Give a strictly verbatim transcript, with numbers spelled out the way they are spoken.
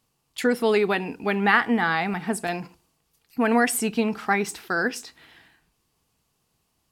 truthfully, when, when Matt and I, my husband, when we're seeking Christ first,